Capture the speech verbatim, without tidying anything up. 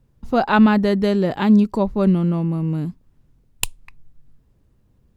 ƒe amadede le anyikɔ ƒe nɔnɔme me.